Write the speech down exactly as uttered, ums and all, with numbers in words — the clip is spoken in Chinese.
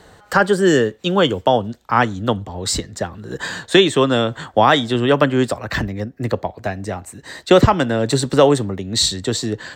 他就是因为有帮我阿姨弄保险这样子，所以说呢，我阿姨就说要不然就去找他看那个那个保单这样子。结果他们呢，就是不知道为什么临时就是